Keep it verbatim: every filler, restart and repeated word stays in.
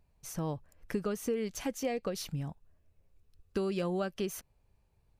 그것을 차지할 것이며 또 여호와께서